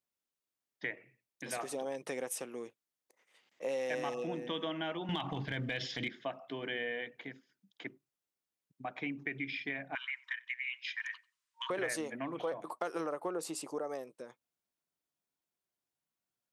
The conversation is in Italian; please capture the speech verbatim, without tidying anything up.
Sì, esatto. Esclusivamente grazie a lui. E... Eh, ma appunto Donnarumma potrebbe essere il fattore che, che, ma che impedisce all'Inter di vincere. Quello potrebbe, sì, non lo so. Que- allora quello sì sicuramente.